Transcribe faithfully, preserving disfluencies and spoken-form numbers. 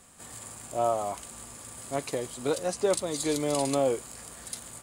Uh, okay, so, but that's definitely a good mental note.